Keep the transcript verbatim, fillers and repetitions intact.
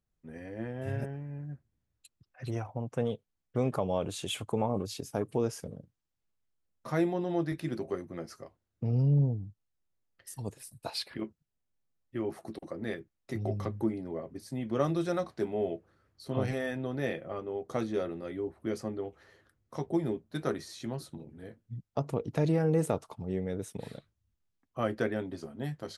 ねえ。イタリア本当に文化もあるし、食もあるし、最高ですよね。買い物もできるとこは良くないですか？うん。そうですね。確かよ、洋服とかね、に。結構かっうん。こいいのが、別にブランドじゃなくても、そのはい。辺のね、あの、カジュアルな洋服屋さんでも、かっこいいの売ってたりしますもんね。あとはイタリアンレザーとかも有名ですもんね。あ、イタリアンレザーね。確